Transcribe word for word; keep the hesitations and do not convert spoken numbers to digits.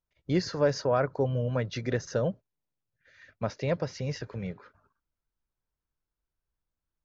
Isso vai soar como uma digressão, mas tenha paciência comigo.